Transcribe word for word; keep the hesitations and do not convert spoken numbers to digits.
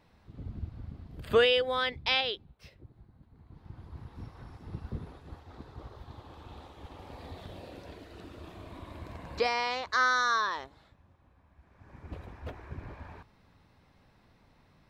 three one eight. J R.